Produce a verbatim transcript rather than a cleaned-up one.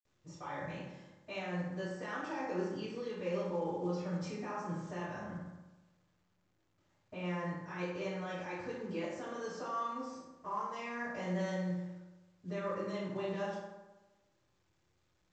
inspire me. And the soundtrack that was easily available was from two thousand seven. And I and like I couldn't get some of the songs on there, and then there and then when Dutch